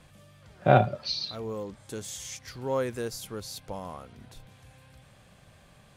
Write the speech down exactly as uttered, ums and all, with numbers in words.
Pass. I will destroy this respond.